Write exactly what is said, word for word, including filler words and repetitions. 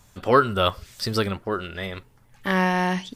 Important, though. Seems like an important name. Uh,